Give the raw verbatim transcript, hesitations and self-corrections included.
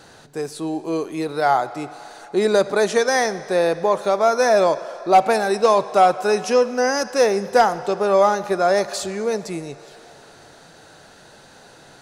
su uh, Irrati. Il precedente Borja Valero, la pena ridotta a tre giornate, intanto però anche da ex Juventini